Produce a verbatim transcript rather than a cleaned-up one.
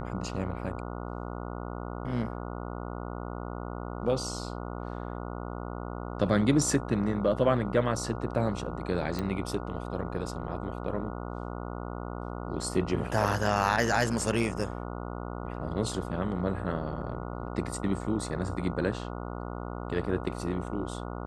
محدش هيعمل حاجة. مم. بس طب هنجيب الست منين بقى؟ طبعا الجامعة الست بتاعها مش قد كده، عايزين نجيب ست محترم كده، سماعات محترمة وستيج انت محترم. ده عايز عايز مصاريف ده. احنا هنصرف يا عم، امال احنا التيكتس دي بفلوس، يعني الناس هتيجي ببلاش؟ كده كده التيكتس دي بفلوس.